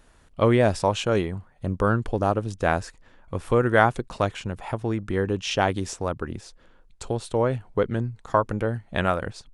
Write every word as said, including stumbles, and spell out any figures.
Oh yes, I'll show you. And Byrne pulled out of his desk a photographic collection of heavily bearded, shaggy celebrities. Tolstoy, Whitman, Carpenter, and others.